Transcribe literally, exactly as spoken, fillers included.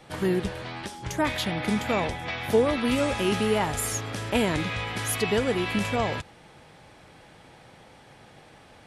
include traction control, four-wheel A B S, and stability control.